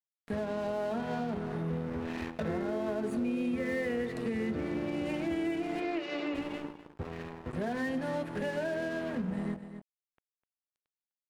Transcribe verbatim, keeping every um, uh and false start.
Ռազմի երկերի ձայնով